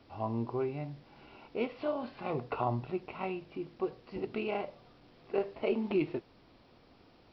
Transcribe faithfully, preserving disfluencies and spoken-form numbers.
hungry, and it's all so complicated, but to be a, the thing is,